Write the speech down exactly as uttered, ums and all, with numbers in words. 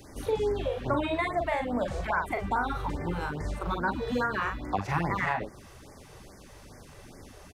ตรงนี้น่าจะเป็นเหมือนกับเซ็นเตอร์ของเมืองสำหรับนักท่องเที่ยวนะอ๋อใช่ใช่